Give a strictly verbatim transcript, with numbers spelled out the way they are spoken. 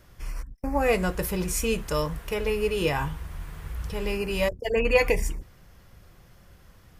Bueno, te felicito. Qué alegría. Qué alegría. Qué alegría que,